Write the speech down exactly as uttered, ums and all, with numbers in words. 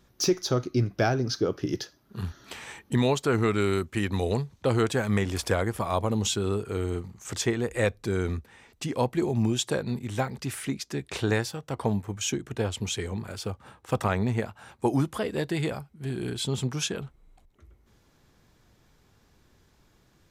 TikTok end Berlingske og P et. Mm. I morges, da jeg hørte P et Morgen, der hørte jeg Amalie Stærke fra Arbejdermuseet øh, fortælle, at øh, de oplever modstanden i langt de fleste klasser, der kommer på besøg på deres museum, altså for drengene her. Hvor udbredt er det her, sådan som du ser det?